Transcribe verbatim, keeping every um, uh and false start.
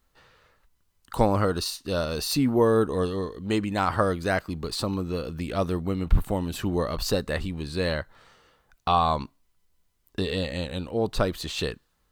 calling her the uh, C word, or, or maybe not her exactly, but some of the, the other women performers who were upset that he was there, um, and, and all types of shit.